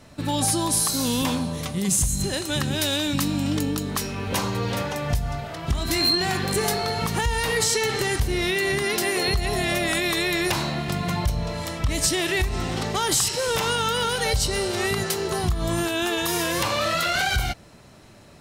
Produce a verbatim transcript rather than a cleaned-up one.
Bozulsun istemem. Hafiflettim her şiddetini, geçerim aşkın içinden.